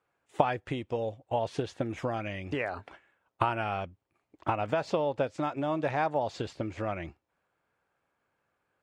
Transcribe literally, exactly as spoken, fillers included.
five people, all systems running. Yeah. On a on a vessel that's not known to have all systems running.